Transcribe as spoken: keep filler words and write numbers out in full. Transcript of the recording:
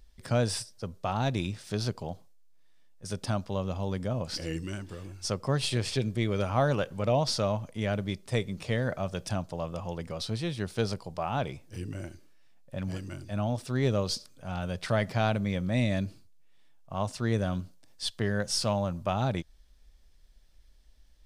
because the body, physical, is a temple of the Holy Ghost. Amen, brother. So, of course, you just shouldn't be with a harlot, but also you ought to be taking care of the temple of the Holy Ghost, which is your physical body. Amen. And Amen. And all three of those, uh, the trichotomy of man, all three of them, spirit, soul, and body,